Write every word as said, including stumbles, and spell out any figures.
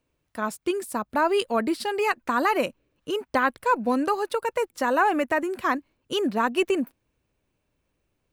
Casting ᱥᱟᱯᱲᱟᱣᱤᱡ audition ᱨᱮᱭᱟᱜ ᱛᱟᱞᱟᱨᱮ ᱤᱧ ᱴᱟᱴᱠᱟ ᱵᱚᱱᱫᱚ ᱦᱚᱪᱚ ᱠᱟᱛᱮ ᱪᱟᱞᱟᱣᱮ ᱢᱮᱛᱟᱫᱤᱧ ᱠᱷᱟᱱ ᱤᱧ ᱨᱟᱹᱜᱤᱛᱮᱧ ᱯᱷᱟᱸᱥ ᱩᱛᱟᱹᱨ ᱞᱮᱱᱟ ᱾